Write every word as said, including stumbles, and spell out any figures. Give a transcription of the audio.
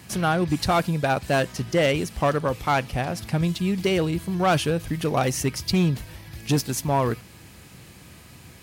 and I will be talking about that today as part of our podcast, coming to you daily from Russia through July sixteenth. Just a small re-